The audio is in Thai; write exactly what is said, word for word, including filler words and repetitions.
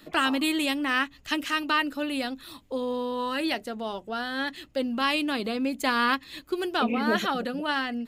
ปลาไม่ได้เลี้ยงนะข้างๆบ้านเขาเลี้ยงโอ้ยอยากจะบอกว่าเป็นใบ้หน่อยได้ไหมจ๊ะคือมันแบบว่าเห่าทั้งวัน